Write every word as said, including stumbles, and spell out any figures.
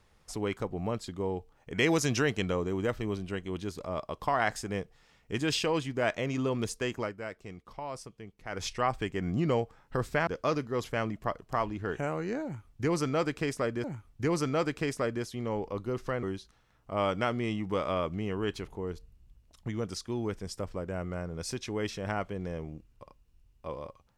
away a couple months ago. And they wasn't drinking, though. They definitely wasn't drinking. It was just a, a car accident. It just shows you that any little mistake like that can cause something catastrophic. And, you know, her family, the other girl's family pro- probably hurt. Hell yeah. There was another case like this. Yeah. There was another case like this, you know, a good friend of yours, uh, not me and you, but uh, me and Rich, of course, we went to school with and stuff like that, man. And a situation happened and uh,